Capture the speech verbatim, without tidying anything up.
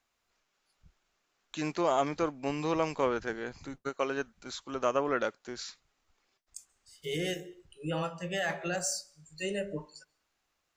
কিন্তু আমি তোর বন্ধু হলাম কবে থেকে? তুই তো কলেজে স্কুলে দাদা বলে ডাকতিস। সে তুই আমার থেকে এক ক্লাস উঁচুতেই না পড়তিস।